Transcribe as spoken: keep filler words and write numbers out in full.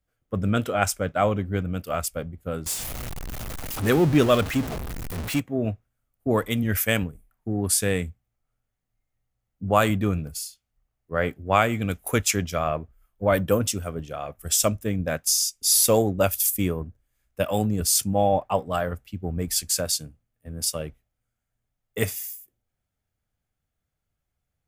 But the mental aspect, I would agree on the mental aspect, because there will be a lot of people, and people who are in your family who will say, why are you doing this, right? Why are you going to quit your job? Why don't you have a job for something that's so left field that only a small outlier of people make success in? And it's like, if